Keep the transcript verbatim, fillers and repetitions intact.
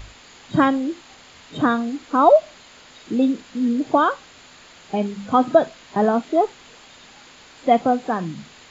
Chan Chang-How, Linn Yin-Hua, and Cuthbert Aloysius Shepherdson.